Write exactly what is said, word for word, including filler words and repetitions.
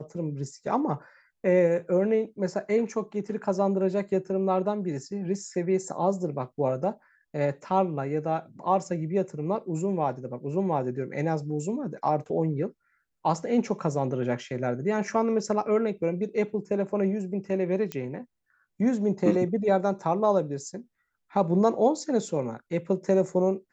yatırım riski ama e, örneğin mesela en çok getiri kazandıracak yatırımlardan birisi, risk seviyesi azdır bak bu arada. E, tarla ya da arsa gibi yatırımlar uzun vadede, bak uzun vade diyorum, en az bu uzun vade artı on yıl aslında en çok kazandıracak şeylerdir. Yani şu anda mesela örnek veriyorum, bir Apple telefona yüz bin T L vereceğine yüz bin T L'ye bir yerden tarla alabilirsin. Ha bundan on sene sonra Apple telefonun